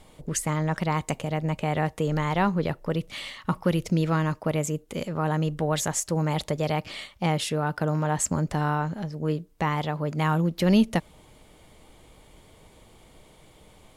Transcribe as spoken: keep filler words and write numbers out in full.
fókuszálnak, rátekerednek erre a témára, hogy akkor itt, akkor itt mi van, akkor ez itt valami borzasztó, mert a gyerek első alkalommal azt mondta az új párra, hogy ne aludjon itt.